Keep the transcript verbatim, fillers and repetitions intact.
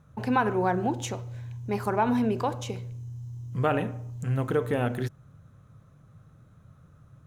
Tenemos que madrugar mucho. Mejor vamos en mi coche. Vale, no creo que a Chris